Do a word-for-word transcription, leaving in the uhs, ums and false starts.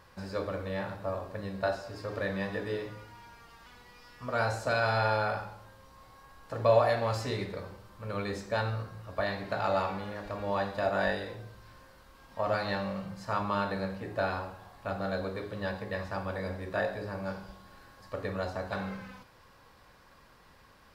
schizophrenia atau penyintas schizophrenia, jadi merasa terbawa emosi gitu, menuliskan apa yang kita alami atau mewawancarai orang yang sama dengan kita, dalam tanda kutip penyakit yang sama dengan kita, itu sangat seperti merasakan